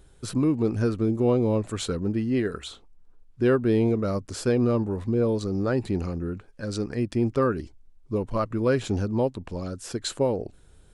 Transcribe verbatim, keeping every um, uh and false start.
This movement has been going on for seventy years, there being about the same number of mills in nineteen hundred as in eighteen thirty, though population had multiplied sixfold.